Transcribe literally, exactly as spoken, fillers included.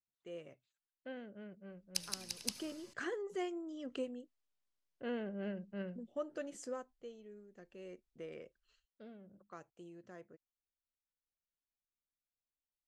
て、うんうんうんうん、あの受け身、完全に受け身、うんうんうん、もう本当に座っているだけで、うん、とかっていうタイプ